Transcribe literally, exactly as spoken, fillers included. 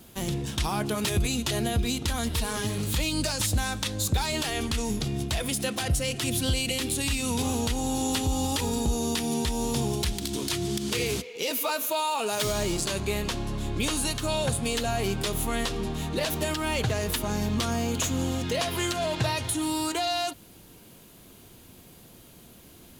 Heart on the beat and a beat on time. Finger snap, skyline blue. Every step I take keeps leading to you. Hey, if I fall, I rise again. Music holds me like a friend. Left and right, I find my truth. Every road back to the